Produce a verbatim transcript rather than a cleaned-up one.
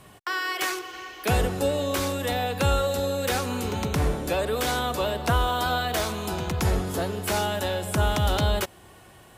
कर्पूर गौरम करुणावतारम संसार सार